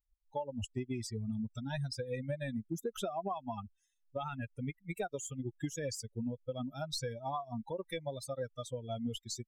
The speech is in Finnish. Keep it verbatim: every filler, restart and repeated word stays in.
kolmosdivisioona, mutta näinhän se ei mene, niin pystytkö sä avaamaan vähän, että mikä tuossa on niinku kyseessä, kun olet pelannut N C A A:n korkeimmalla sarjatasolla ja myöskin sit